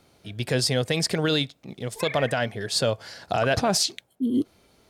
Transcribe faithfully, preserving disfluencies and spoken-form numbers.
because, you know, things can really, you know, flip on a dime here. So uh, that plus